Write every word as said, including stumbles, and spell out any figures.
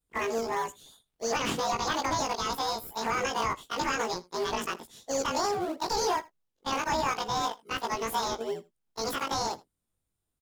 con amigos. Y bueno, medio pelearme con ellos porque a veces eh, jugaban mal, pero también jugábamos bien en algunas partes. Y también he querido, pero no he podido aprender básquetbol, no sé, en esa parte